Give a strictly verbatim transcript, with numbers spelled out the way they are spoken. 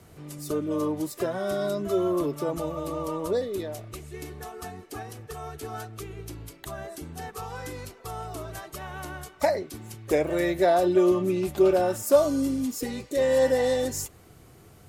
Solo buscando tu amor. ¡Ella! Y si no lo encuentro yo aquí, pues me voy por allá. ¡Hey! Te regalo mi corazón si quieres.